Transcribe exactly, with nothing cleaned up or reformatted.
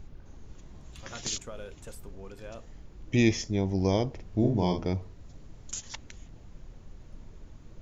I'm happy to try to test the waters out. Песня Влад Бумага.